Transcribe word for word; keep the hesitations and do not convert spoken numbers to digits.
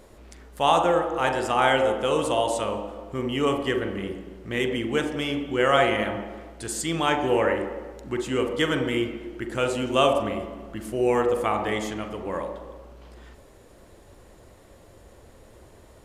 Father, I desire that those also whom you have given me may be with me where I am, to see my glory, which you have given me because you loved me before the foundation of the world.